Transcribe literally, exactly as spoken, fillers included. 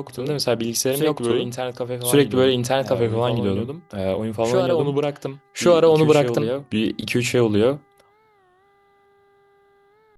yoktu. Mesela bilgisayarım sürekli yoktu. Böyle internet kafe falan Sürekli gidiyordum. böyle internet kafe yani, falan gidiyordum. Ee, oyun falan Şu oynuyordum. ara onu bıraktım. Şu bir, ara onu bıraktım. Şey bir iki üç şey oluyor.